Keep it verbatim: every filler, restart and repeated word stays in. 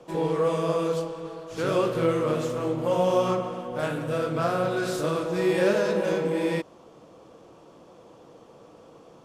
for us. Shelter us from harm and the malice of the enemy.